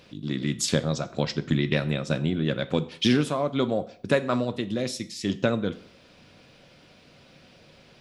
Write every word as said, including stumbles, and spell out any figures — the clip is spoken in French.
les, les différentes approches depuis les dernières années. Là, il y avait pas de... J'ai juste hâte, là, mon... peut-être ma montée de lait, c'est que c'est le temps de